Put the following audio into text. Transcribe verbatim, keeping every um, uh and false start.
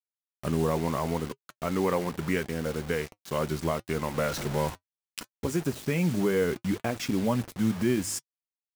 I knew what I wanted. I wanted. I knew what I wanted to be at the end of the day. So I just locked in on basketball. Was it a thing where you actually wanted to do this